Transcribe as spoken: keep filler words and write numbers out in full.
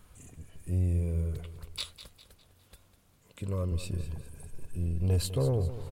Et euh, qui non, monsieur Nestor,